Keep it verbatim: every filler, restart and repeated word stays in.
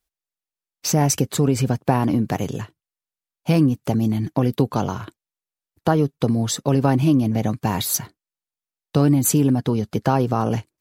Sääsket surisivat pään ympärillä. Hengittäminen oli tukalaa. Tajuttomuus oli vain hengenvedon päässä. Toinen silmä tuijotti taivaalle,